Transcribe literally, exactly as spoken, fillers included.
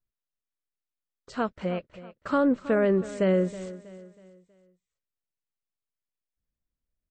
Topic: Conferences.